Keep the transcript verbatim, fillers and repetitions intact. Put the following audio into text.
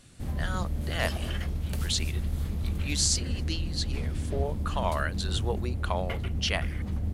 Now, Daddy, he proceeded, you see these here four cards is what we call the jack.